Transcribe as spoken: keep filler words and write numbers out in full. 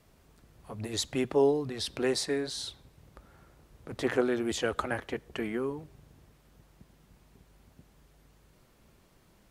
of these people, these places, particularly which are connected to you.